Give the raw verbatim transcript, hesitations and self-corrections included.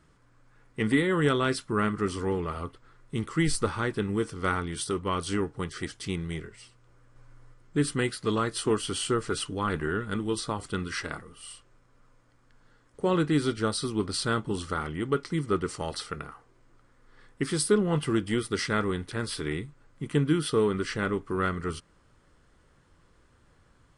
In the arealized parameters rollout, increase the height and width values to about zero point one five meters. This makes the light source's surface wider and will soften the shadows. Quality is adjusted with the samples value, but leave the defaults for now. If you still want to reduce the shadow intensity, you can do so in the shadow parameters.